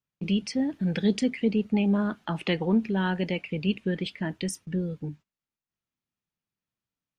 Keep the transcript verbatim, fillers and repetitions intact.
Kredite an dritte Kreditnehmer auf der Grundlage der Kreditwürdigkeit des Bürgen.